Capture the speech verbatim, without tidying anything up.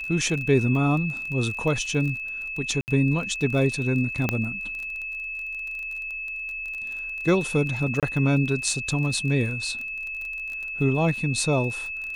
Who should be the man was a question which had been much debated in the cabinet. Guildford had recommended Sir Thomas Meres, who, like himself,